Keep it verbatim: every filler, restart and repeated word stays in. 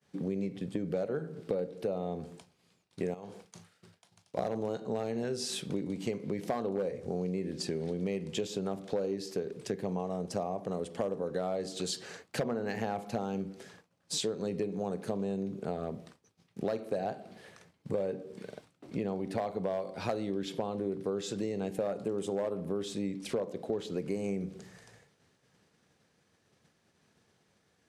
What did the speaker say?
we need to do better, but um, you know, bottom line is we we came we found a way when we needed to, and we made just enough plays to to come out on top. And I was proud of our guys just coming in at halftime. Certainly didn't want to come in uh, like that, but you know, we talk about how do you respond to adversity, and I thought there was a lot of adversity throughout the course of the game.